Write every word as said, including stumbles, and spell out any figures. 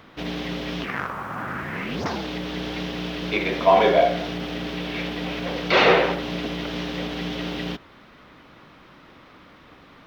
You can call me back.